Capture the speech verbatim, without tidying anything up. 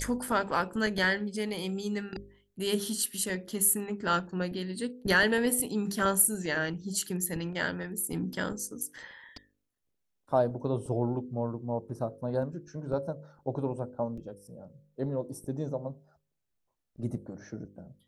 çok farklı, aklına gelmeyeceğine eminim diye hiçbir şey kesinlikle aklıma gelecek. Gelmemesi imkansız yani. Hiç kimsenin gelmemesi imkansız. Hayır, bu kadar zorluk morluk muhabbeti aklına gelmeyecek. Çünkü zaten o kadar uzak kalmayacaksın yani. Emin ol, istediğin zaman gidip görüşürüz yani.